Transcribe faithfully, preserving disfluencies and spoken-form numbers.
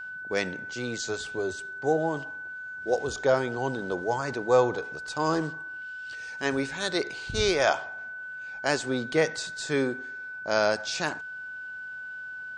when Jesus was born, what was going on in the wider world at the time. And we've had it here as we get to uh, chapter